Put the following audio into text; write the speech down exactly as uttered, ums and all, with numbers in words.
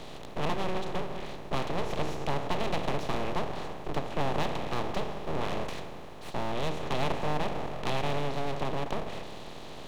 Paradigmatic botanist is totally depends on the, the flora of the land. So if higher flora, higher organism తర్వాత